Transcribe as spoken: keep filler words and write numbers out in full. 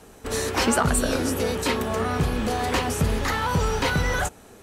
She's awesome.